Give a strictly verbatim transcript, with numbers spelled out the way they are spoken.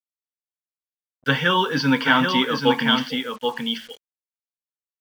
The hill is in the county of Vulkaneifel.